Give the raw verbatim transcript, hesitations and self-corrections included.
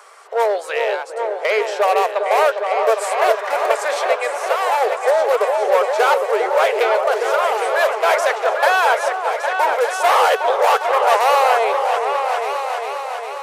Rolls in. Hayes shot off the mark, but Smith good positioning inside. Over the floor, Joffrey, right hand, left side. Smith, nice extra pass. Move inside, blocked from behind.